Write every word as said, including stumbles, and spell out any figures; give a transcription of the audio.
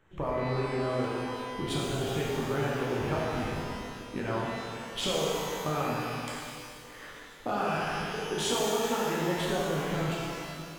probably, you know, that we sometimes take for granted that we help people, you know. So, um, uh, so let's not get mixed up when it comes